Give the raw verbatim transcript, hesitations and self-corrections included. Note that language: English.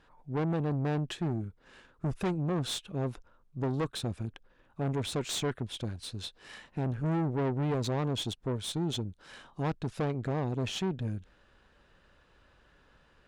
women and men too, who think most of the looks of it under such circumstances, and who, were we as honest as poor Susan, ought to thank God as she did.